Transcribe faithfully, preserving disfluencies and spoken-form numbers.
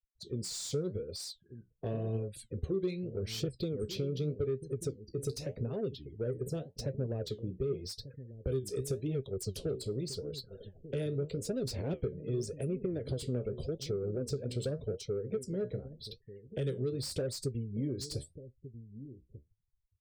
in service of improving or shifting or changing, but it, it's a it's a technology, right? It's not technologically based, but it's it's a vehicle, it's a tool, it's a resource. And what can sometimes happen is anything that comes from another culture, once it enters our culture, it gets Americanized, and it really starts to be used to